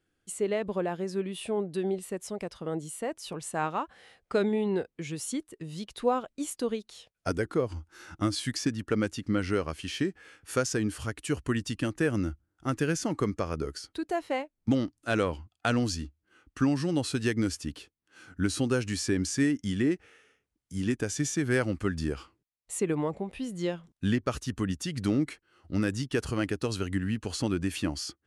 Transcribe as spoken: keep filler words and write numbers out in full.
Il célèbre la résolution deux mille sept cent quatre-vingt-dix-sept sur le Sahara comme une, je cite, « victoire historique ». Ah d'accord, un succès diplomatique majeur affiché face à une fracture politique interne. Intéressant comme paradoxe. Tout à fait. Bon, alors, allons-y. Plongeons dans ce diagnostic. Le sondage du C M C, il est, il est assez sévère, on peut le dire. C'est le moins qu'on puisse dire. Les partis politiques, donc, on a dit quatre-vingt-quatorze virgule huit pour cent de défiance.